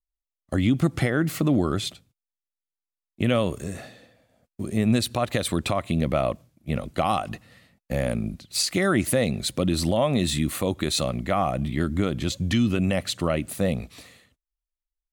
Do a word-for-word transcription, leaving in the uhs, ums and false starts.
Are you prepared for the worst? You know, in this podcast, we're talking about, you know, God and scary things. But as long as you focus on God, you're good. Just do the next right thing.